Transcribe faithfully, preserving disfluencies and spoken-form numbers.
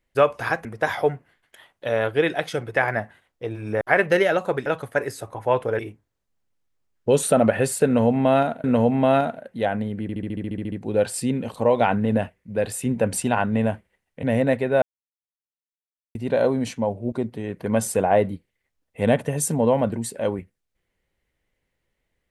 بالظبط، حتى بتاعهم آه غير الاكشن بتاعنا. ال- عارف ده ليه علاقه بالعلاقه بفرق الثقافات ولا ايه؟ بص انا بحس ان هما ان هما يعني بي- بي- بي- بي- بيبقوا دارسين اخراج عننا، دارسين تمثيل عننا. هنا هنا كده كتير قوي مش موهوب ت- تمثل عادي. هناك تحس الموضوع مدروس قوي.